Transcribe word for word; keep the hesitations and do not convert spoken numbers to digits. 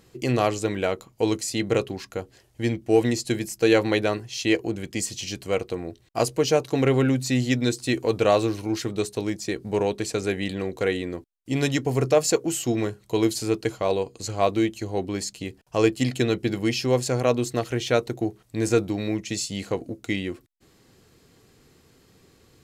І наш земляк Олексій Братушка. Він повністю відстояв Майдан ще у дві тисячі четвертому. А з початком Революції Гідності одразу ж рушив до столиці боротися за вільну Україну. Іноді повертався у Суми, коли все затихало, згадують його близькі. Але тільки-но підвищувався градус на Хрещатику, не задумуючись, їхав у Київ.